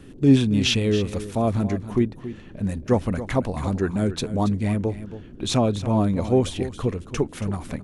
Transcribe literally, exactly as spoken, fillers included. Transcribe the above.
losing your share of the five hundred quid and then dropping a couple of hundred notes at one gamble, besides buying a horse you could have took for nothing.